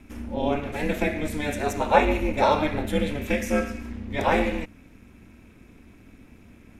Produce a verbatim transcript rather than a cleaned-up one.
Und im Endeffekt müssen wir jetzt erstmal reinigen. Wir arbeiten natürlich mit Fixit. Wir reinigen